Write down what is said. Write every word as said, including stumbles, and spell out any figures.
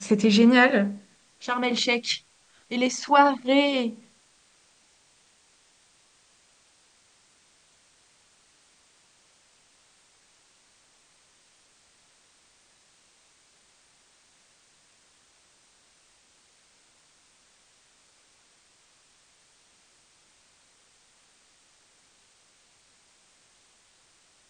C'était génial. Sharm el-Sheikh. Et les soirées.